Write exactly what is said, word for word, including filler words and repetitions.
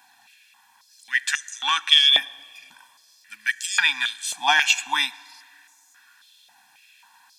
We took a look at it the beginning of last week.